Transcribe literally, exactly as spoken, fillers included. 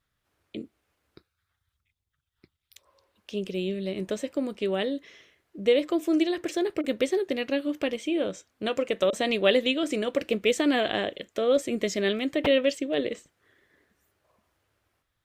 Qué increíble. Entonces como que igual debes confundir a las personas porque empiezan a tener rasgos parecidos. No porque todos sean iguales, digo, sino porque empiezan a, a- todos intencionalmente a querer verse iguales.